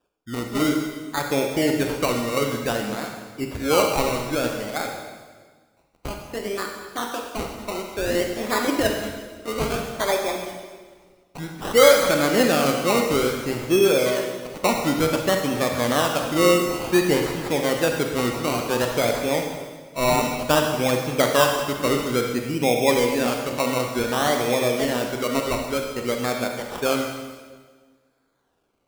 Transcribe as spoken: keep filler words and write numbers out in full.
Le deux à ton compte espagnol de Caïman. Et trois à l'envie en général. Absolument. cent pour cent. Donc, euh, j'en ai deux. J'en ai ça va être bien. Ça, ça m'amène à un point que ces deux... Euh, je pense que c'est important pour les entraîneurs parce que là, tu sais qu'ils sont rendus à ce point-ci en conversation. Euh, je pense qu'ils vont être tous d'accord sur ce que sur le début, ils vont voir le lien entre le performance de l'air, ils vont voir le lien entre le développement de leur flotte, le développement de la personne.